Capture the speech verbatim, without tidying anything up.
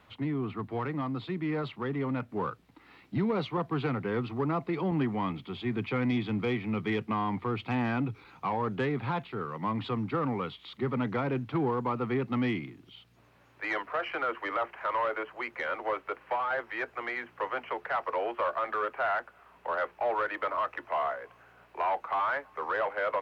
News reporting on the C B S radio network. U S representatives were not the only ones to see the Chinese invasion of Vietnam firsthand. Our Dave Hatcher, among some journalists, given a guided tour by the Vietnamese. The impression as we left Hanoi this weekend was that five Vietnamese provincial capitals are under attack or have already been occupied. Lao Cai, the railhead on